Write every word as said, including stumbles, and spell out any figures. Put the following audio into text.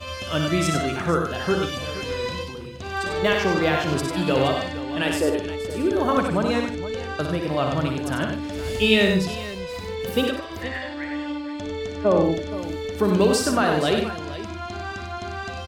unreasonably hurt, that hurt me deeply. So my natural reaction was to ego up, and I said, do you know how much money I make? I was making a lot of money at the time. And think about it. So for most of my life,